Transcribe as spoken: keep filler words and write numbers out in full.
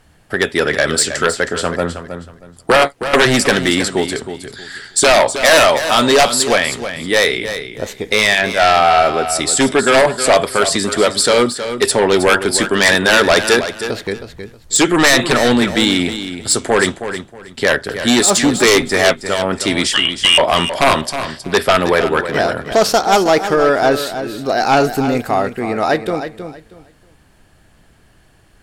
forget the other guy, Mister Terrific or something. Wherever he's going to be, he's cool too. So, Arrow on the upswing. Yay. And uh, let's see, Supergirl, saw the first season two episodes. It totally worked with Superman in there, liked it. That's good. That's good. Superman can only be a supporting character. He is too big to have his own T V show. I'm pumped that they found a way to work it in there. Plus, I like her as as the main character. You know, I don't.